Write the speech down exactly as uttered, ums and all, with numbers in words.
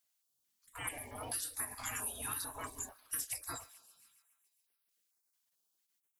Para el mundo es súper maravilloso, fantástico.